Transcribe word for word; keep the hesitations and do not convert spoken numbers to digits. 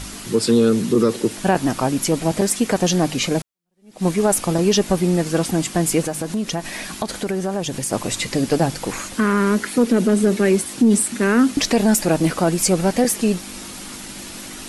w ocenie dodatków. Radna Koalicji Obywatelskiej Katarzyna Kisiel mówiła z kolei, że powinny wzrosnąć pensje zasadnicze, od których zależy wysokość tych dodatków. A kwota bazowa jest niska. czternastu radnych Koalicji Obywatelskiej